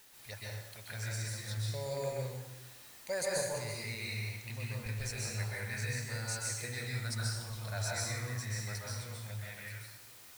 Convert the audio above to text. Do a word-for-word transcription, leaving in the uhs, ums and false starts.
ya toca asistir solo, pues porque últimamente pues en las reuniones y demás he tenido unas contrataciones y demás cosas.